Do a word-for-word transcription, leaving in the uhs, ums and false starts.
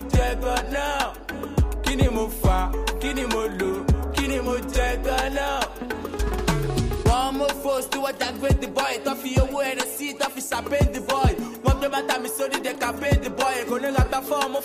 Jẹ́gàn náà, kí ni mo fà, kí ni mo lò, kí ni mo jẹ́gàn náà. One more force to what I grade the boy. Toffee owó ẹ̀rẹ̀ sí, toffee ṣàpé the boy. Wọ́n gbé bàtà mi sórí, they can pay the boy. Kò ní ra gbà fọ́ ọmọ